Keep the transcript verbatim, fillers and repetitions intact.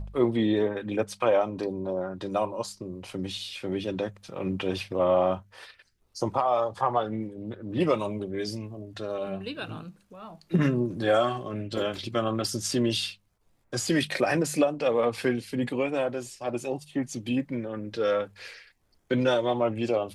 irgendwie in den letzten paar Jahren den, äh, den Nahen Osten für mich, für mich entdeckt. Und ich war so ein paar, paar Mal im, im Libanon gewesen. Und Im äh, Libanon, wow. ja, und äh, Libanon ist ein ziemlich, ist ein ziemlich kleines Land, aber für, für die Größe hat es, hat es echt viel zu bieten. Und äh, bin da immer mal wieder.